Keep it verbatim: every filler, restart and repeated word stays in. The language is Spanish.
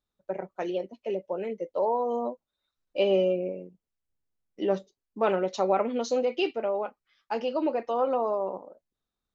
perros calientes que le ponen de todo. Eh, los, bueno, los chaguarmas no son de aquí, pero bueno, aquí como que todo lo,